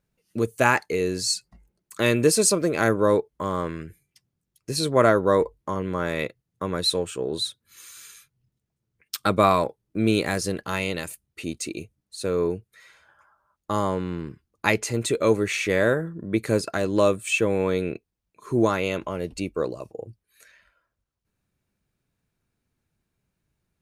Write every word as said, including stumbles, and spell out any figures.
with that is, and this is something I wrote, um, this is what I wrote on my, on my socials about me as an I N F P T. So, um, I tend to overshare because I love showing who I am on a deeper level.